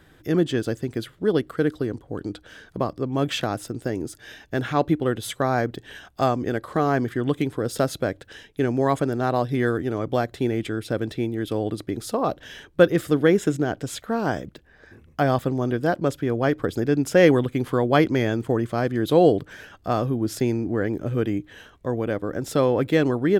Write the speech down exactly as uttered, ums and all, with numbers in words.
images, I think, is really critically important about the mugshots and things and how people are described um, in a crime. If you're looking for a suspect, you know, more often than not, I'll hear, you know, a black teenager, seventeen years old, is being sought. But if the race is not described, I often wonder, that must be a white person. They didn't say we're looking for a white man, forty-five years old, uh, who was seen wearing a hoodie or whatever. And so, again, we're